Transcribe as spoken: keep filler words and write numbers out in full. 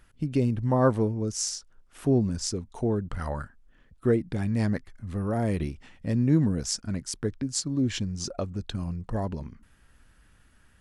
He gained marvelous fullness of chord power, great dynamic variety, and numerous unexpected solutions of the tone problem.